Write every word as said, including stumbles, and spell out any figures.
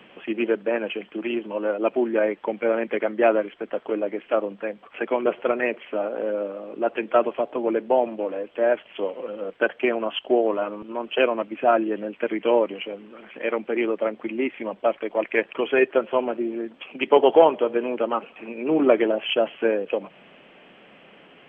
si vive bene, c'è il turismo, la Puglia è completamente cambiata rispetto a quella che è stata un tempo. Seconda stranezza, eh, l'attentato fatto con le bombole. Terzo, eh, perché una scuola, non c'erano avvisaglie nel territorio, cioè, era un periodo tranquillissimo, a parte qualche cosetta insomma di, di poco conto avvenuta, ma nulla che lasciasse insomma